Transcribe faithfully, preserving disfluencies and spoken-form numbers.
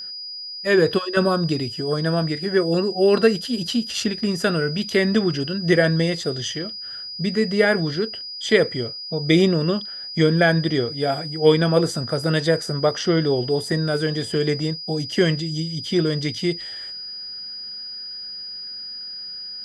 Evet, oynamam gerekiyor. Oynamam gerekiyor ve onu, orada iki, iki kişilikli insan var. Bir kendi vücudun direnmeye çalışıyor. Bir de diğer vücut şey yapıyor. O beyin onu yönlendiriyor. Ya oynamalısın, kazanacaksın. Bak şöyle oldu. O senin az önce söylediğin o iki önce iki yıl önceki